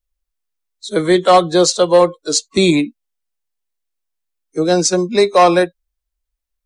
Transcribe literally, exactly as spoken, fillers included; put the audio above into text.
So if we talk just about speed, you can simply call it